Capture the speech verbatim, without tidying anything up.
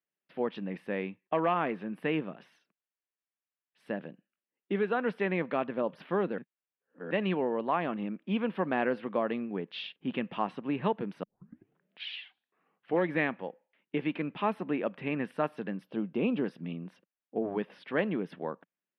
Fortune, they say, "Arise and save us." seven. If his understanding of God develops further, then he will rely on him even for matters regarding which he can possibly help himself. For example, if he can possibly obtain his sustenance through dangerous means or with strenuous work,